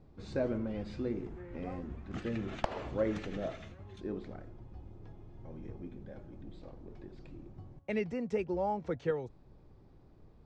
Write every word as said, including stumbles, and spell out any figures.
A seven-man sled, and the thing was raising up. It was like, oh yeah, we can definitely do something with this kid. And it didn't take long for Carol